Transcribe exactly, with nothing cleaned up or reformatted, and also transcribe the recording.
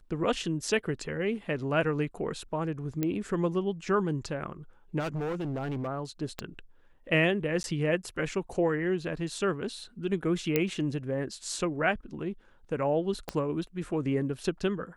The Russian secretary had latterly corresponded with me from a little German town, not more than ninety miles distant, and as he had special couriers at his service, the negotiations advanced so rapidly that all was closed before the end of September.